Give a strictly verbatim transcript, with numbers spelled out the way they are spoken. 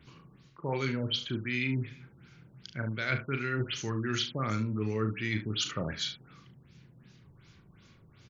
calling us to be ambassadors for your Son, the Lord Jesus Christ.